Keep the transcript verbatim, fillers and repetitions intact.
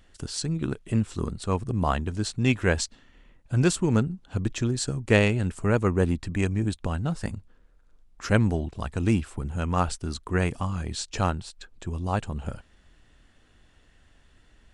the singular influence over the mind of this negress, and this woman, habitually so gay and forever ready to be amused by nothing, trembled like a leaf when her master's grey eyes chanced to alight on her.